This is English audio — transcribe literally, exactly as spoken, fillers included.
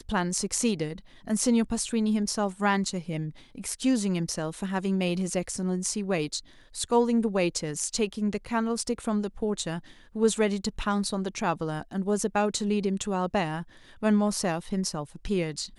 plan succeeded, and Signor Pastrini himself ran to him, excusing himself for having made His Excellency wait, scolding the waiters, taking the candlestick from the porter, who was ready to pounce on the traveller and was about to lead him to Albert, when Morcerf himself appeared.